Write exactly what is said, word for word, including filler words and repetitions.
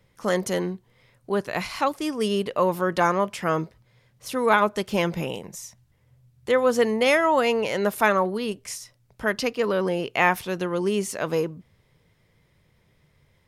Clinton with a healthy lead over Donald Trump throughout the campaigns. There was a narrowing in the final weeks, particularly after the release of a